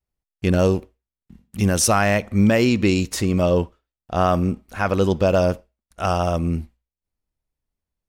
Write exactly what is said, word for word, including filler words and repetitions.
you know, you know, Ziyech, maybe Timo um, have a little better um,